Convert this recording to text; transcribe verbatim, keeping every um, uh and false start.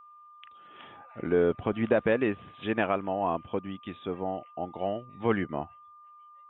Le produit d'appel est généralement un produit qui se vend en grand volume.